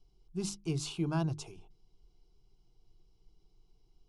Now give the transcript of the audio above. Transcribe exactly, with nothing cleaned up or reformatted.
This is humanity.